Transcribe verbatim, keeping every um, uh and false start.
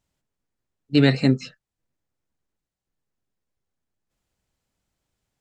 Divergencia.